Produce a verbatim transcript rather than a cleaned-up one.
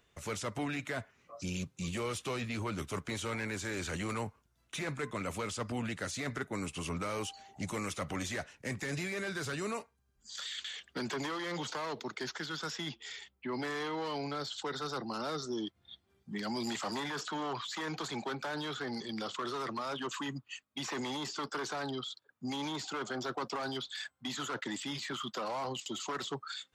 fuerza pública, y, y yo estoy, dijo el doctor Pinzón en ese desayuno, siempre con la fuerza pública, siempre con nuestros soldados y con nuestra policía. ¿Entendí bien el desayuno? Lo entendió bien, Gustavo, porque es que eso es así. Yo me debo a unas Fuerzas Armadas de, digamos, mi familia estuvo ciento cincuenta años en, en las Fuerzas Armadas. Yo fui viceministro tres años, ministro de Defensa cuatro años, vi su sacrificio, su trabajo, su esfuerzo,